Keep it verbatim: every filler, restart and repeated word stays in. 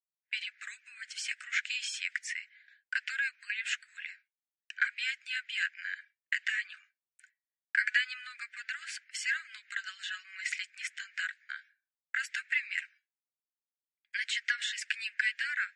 перепробовать все кружки и секции, которые были в школе. Объять необъятное – это о нем. Когда немного подрос, все равно продолжал мыслить нестандартно. Простой пример. Начитавшись книг Гайдара,